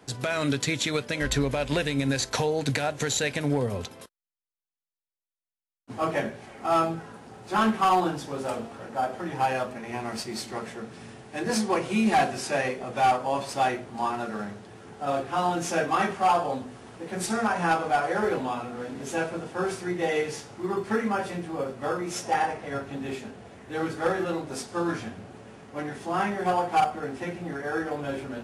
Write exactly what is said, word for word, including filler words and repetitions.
is bound to teach you a thing or two about living in this cold, God-forsaken world. Okay. Um, John Collins was a, a guy pretty high up in the N R C structure, and this is what he had to say about off-site monitoring. Uh, Collins said, "My problem, the concern I have about aerial monitoring is that for the first three days, we were pretty much into a very static air condition. There was very little dispersion. When you're flying your helicopter and taking your aerial measurement,